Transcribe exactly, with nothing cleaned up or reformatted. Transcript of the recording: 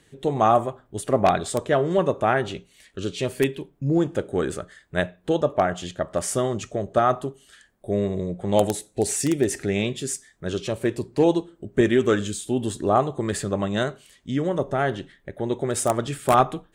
tomava os trabalhos. Só que a uma da tarde eu já tinha feito muita coisa, né? Toda a parte de captação, de contato com, com novos possíveis clientes, né? Já tinha feito todo o período ali de estudos lá no comecinho da manhã, e uma da tarde é quando eu começava de fato